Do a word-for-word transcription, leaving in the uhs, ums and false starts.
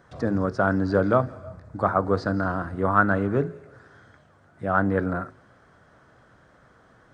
تن وصان زلو غحغوسنا يوحنا يبل يغنيلنا